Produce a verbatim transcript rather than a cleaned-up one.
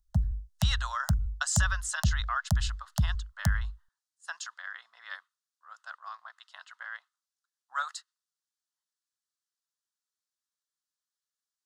Theodore, a seventh century Archbishop of Canterbury, Canterbury, maybe I wrote that wrong, might be Canterbury, wrote,